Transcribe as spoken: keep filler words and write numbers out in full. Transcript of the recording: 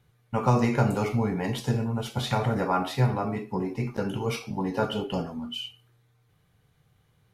No cal dir que ambdós moviments tenen una especial rellevància en l'àmbit polític d'ambdues comunitats autònomes.